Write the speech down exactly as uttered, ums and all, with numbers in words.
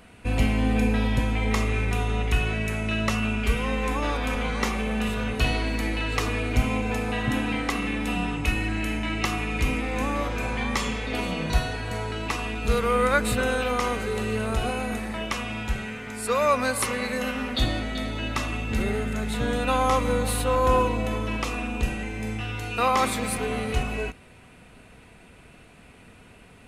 The direction of the eye, so misleading. The reflection of the soul, cautiously quick.